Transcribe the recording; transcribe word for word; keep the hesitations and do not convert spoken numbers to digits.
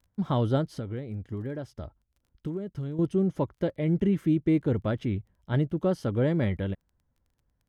हावजांत सगळें इन्क्लुडेड आसता. तुवें थंय वचून फकत एंट्री फी पे करपाची आनी तुका सगळें मेळटलें.